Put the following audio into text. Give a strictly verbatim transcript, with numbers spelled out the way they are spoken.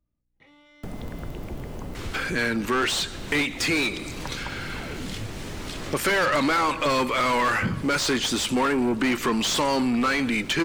And verse eighteen. A fair amount of our message this morning will be from Psalm ninety-two.